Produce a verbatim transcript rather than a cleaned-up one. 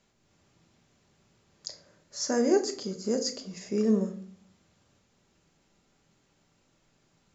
советские детские фильмы